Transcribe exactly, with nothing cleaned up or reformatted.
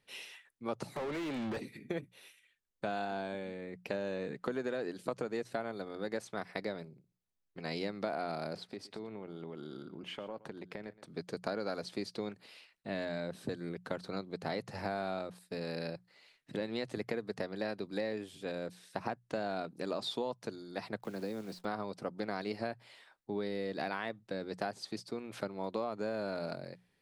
مطحونين. ف ك... كل دلوقتي الفترة ديت فعلا لما باجي اسمع حاجة من من ايام بقى سبيس تون وال... وال... والشارات اللي كانت بتتعرض على سبيس تون، آه، في الكرتونات بتاعتها، في في الانميات اللي كانت بتعمل لها دوبلاج، آه، في حتى الاصوات اللي احنا كنا دايما نسمعها وتربينا عليها، والالعاب بتاعت سبيس تون. فالموضوع ده